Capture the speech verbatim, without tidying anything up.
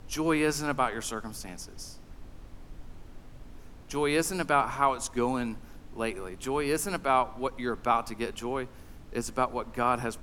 Joy isn't about your circumstances. Joy isn't about how it's going lately. Joy isn't about what you're about to get. Joy is about what God has